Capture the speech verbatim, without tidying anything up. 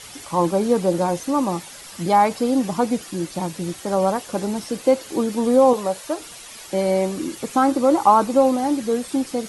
kavgayı yadırgarsın ama bir erkeğin daha güçlüyken fiziksel olarak kadına şiddet uyguluyor olması e, sanki böyle adil olmayan bir dövüşün içerisinde